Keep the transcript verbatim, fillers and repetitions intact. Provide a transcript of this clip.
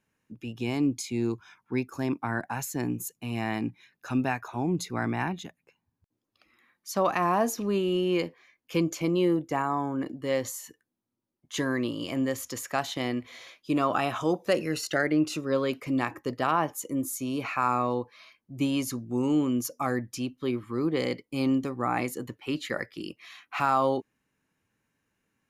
begin to reclaim our essence and come back home to our magic. So as we continue down this journey and this discussion, you know, I hope that you're starting to really connect the dots and see how these wounds are deeply rooted in the rise of the patriarchy, how